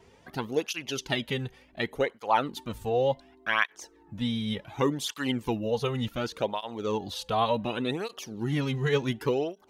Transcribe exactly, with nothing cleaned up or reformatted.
I've literally just taken a quick glance before at the home screen for Warzone when you first come on with a little starter button, and it looks really, really cool.